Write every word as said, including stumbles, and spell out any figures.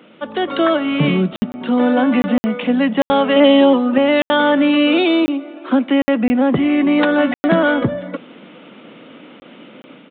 कोई जिथों लंघ जे खिल जावे ओ वेड़ा नी हाँ तेरे बिना जी नहीं लगना